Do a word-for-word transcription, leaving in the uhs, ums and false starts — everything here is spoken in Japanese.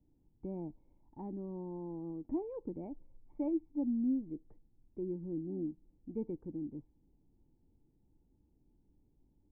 で、あのー、慣用句で face the music っていう風に出てくるんです。